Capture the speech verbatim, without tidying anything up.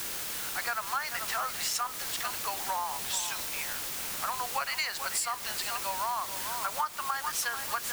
I got a mind that tells me something's going to go wrong soon here. I don't know what it is, but something's going to go wrong. I want the mind that says, what's